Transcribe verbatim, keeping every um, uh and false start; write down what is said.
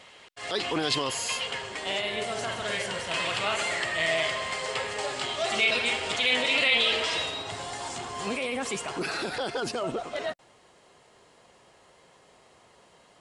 はい、お願いします。えー、優勝したストロベリースの下と申します。えー、いちねんぶり、いちねんぶりぐらいにもう一回やり直していいですか？じゃあ